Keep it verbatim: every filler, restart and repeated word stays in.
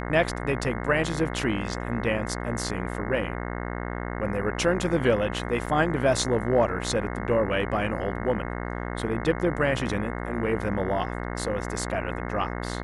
Next, they take branches of trees and dance and sing for rain. When they return to the village, they find a vessel of water set at the doorway by an old woman. So they dip their branches in it and wave them aloft, so as to scatter the drops.